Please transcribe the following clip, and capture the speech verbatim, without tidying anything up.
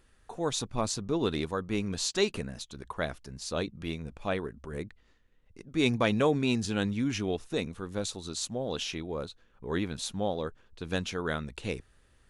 Of course, a possibility of our being mistaken as to the craft in sight being the pirate brig, it being by no means an unusual thing for vessels as small as she was, or even smaller, to venture round the Cape.